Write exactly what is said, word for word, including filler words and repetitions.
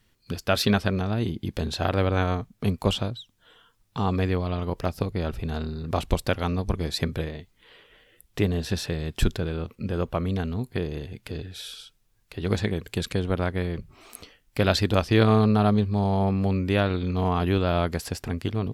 de estar sin hacer nada y, y pensar de verdad en cosas a medio o a largo plazo que al final vas postergando porque siempre tienes ese chute de, do, de dopamina, ¿no? Que, que es que yo que sé, que, que es que es verdad que, que la situación ahora mismo mundial no ayuda a que estés tranquilo, ¿no?